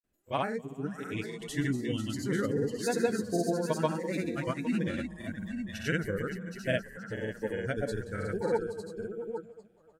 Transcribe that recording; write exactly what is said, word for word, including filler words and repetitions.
five eight two one zero seven four five eight by email. Jennifer at